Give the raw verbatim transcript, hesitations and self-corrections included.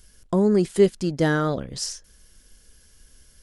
Only fifty dollars.